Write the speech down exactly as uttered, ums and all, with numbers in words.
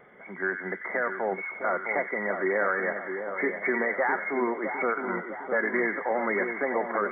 Passengers and the careful uh, checking of the area to, to make absolutely certain that it is only a single person.